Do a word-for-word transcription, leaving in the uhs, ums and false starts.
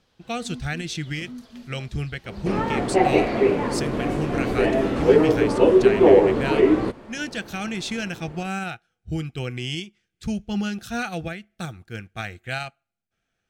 ก้อนสุดท้ายในชีวิตลงทุนไปกับหุ้น GameStop ซึ่งเป็นหุ้นราคาถูกที่ไม่มีใครสนใจเลยนะครับเนื่องจากเขาเนี่ยเชื่อนะครับว่าหุ้นตัวนี้ถูกประเมินค่าเอาไว้ต่ำเกินไปครับ